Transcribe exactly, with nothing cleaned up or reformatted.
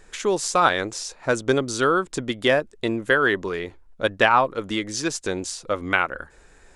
Actual science has been observed to beget invariably a doubt of the existence of matter.